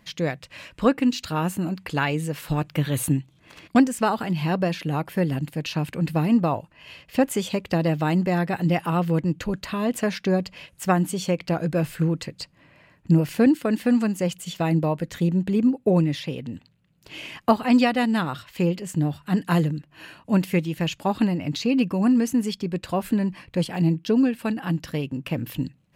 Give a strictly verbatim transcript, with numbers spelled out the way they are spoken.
stört. Brücken, Straßen und Gleise fortgerissen. Und es war auch ein herber Schlag für Landwirtschaft und Weinbau. vierzig Hektar der Weinberge an der Ahr wurden total zerstört, zwanzig Hektar überflutet. Nur fünf von fünfundsechzig Weinbaubetrieben blieben ohne Schäden. Auch ein Jahr danach fehlt es noch an allem. Und für die versprochenen Entschädigungen müssen sich die Betroffenen durch einen Dschungel von Anträgen kämpfen.